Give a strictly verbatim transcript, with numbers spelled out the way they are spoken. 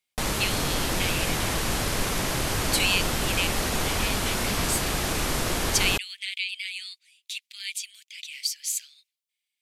주의 공인의 공문을 나타내서 저희로 나를 인하여 기뻐하지 못하게 하소서.